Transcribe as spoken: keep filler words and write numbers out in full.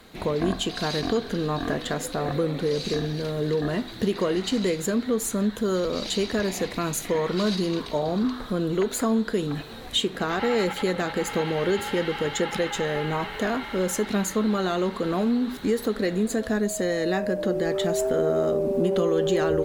Pricolicii care tot în noaptea aceasta bântuie prin lume. Pricolicii, de exemplu, sunt cei care se transformă din om în lup sau în câine și care, fie dacă este omorât, fie după ce trece noaptea, se transformă la loc în om. Este o credință care se leagă tot de această mitologie a lupului.